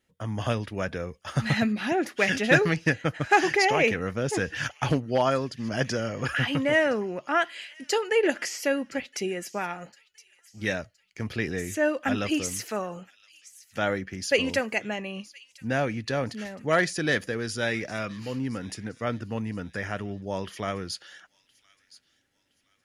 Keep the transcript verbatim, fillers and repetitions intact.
A mild wedo. A mild wedo? me, okay. Strike it, reverse it. A wild meadow. I know. Uh, don't they look so pretty as well? Yeah, completely. So and I love peaceful. Them. Very peaceful. But you don't get many. No, you don't. No. Where I used to live, there was a um, monument, and around the monument, they had all wildflowers.